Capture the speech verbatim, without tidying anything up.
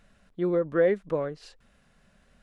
You were brave boys.